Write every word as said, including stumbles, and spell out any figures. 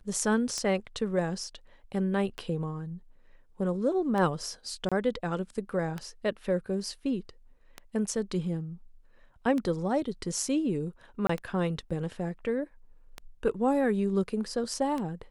The sun sank to rest, and night came on, when a little mouse started out of the grass at Ferko's feet, and said to him, "I'm delighted to see you, my kind benefactor. But why are you looking so sad?"